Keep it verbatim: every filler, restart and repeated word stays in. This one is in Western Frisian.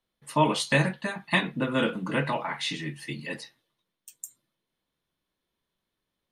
Folle sterkte en der wurde in gruttel aksjes útfierd.